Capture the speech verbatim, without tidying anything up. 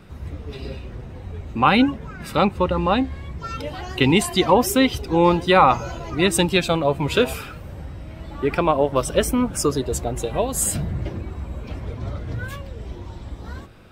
Main, Frankfurt am Main. Genießt die Aussicht und ja, wir sind hier schon auf dem Schiff. Hier kann man auch was essen, so sieht das Ganze aus.